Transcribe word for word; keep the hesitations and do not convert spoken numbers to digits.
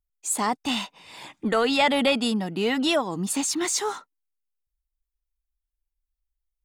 さて、ロイヤルレディの流儀をお見せしましょう。